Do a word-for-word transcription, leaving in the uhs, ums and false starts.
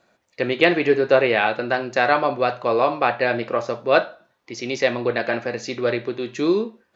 Demikian video tutorial tentang cara membuat kolom pada Microsoft Word. Di sini saya menggunakan versi dua ribu tujuh.